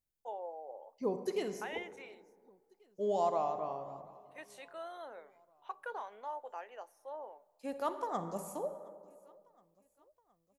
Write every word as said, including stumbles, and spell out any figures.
어, 걔 어떻게 됐어? 알지? 오, 알아, 알아, 알아. 걔 지금 학교도 안 나오고 난리 났어. 걔 깜빵 안 갔어?